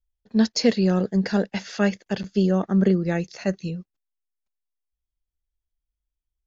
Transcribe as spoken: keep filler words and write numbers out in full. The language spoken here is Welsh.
naturiol yn cael effaith ar fio-amrywiaeth heddiw.